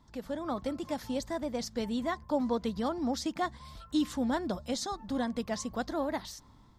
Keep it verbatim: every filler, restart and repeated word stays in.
Que fuera una auténtica fiesta de despedida con botellón, música y fumando, eso durante casi cuatro horas.